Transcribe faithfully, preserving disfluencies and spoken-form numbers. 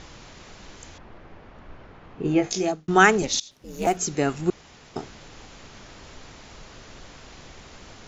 Если обманешь, я тебя выебну.